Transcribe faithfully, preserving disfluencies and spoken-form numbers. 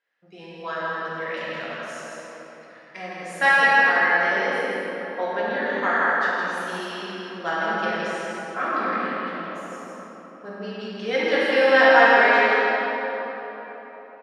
being one with your angels. And the second card is open your heart to receive loving gifts from your angels. When we begin to feel that vibration,